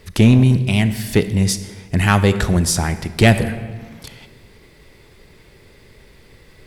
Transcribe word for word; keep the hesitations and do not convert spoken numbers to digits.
gaming and fitness and how they coincide together.